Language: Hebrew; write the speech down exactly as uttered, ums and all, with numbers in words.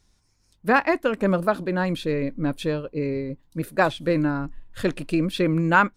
והאתר כמרווח ביניים שמאפשר אה, מפגש בין החלקיקים, שהם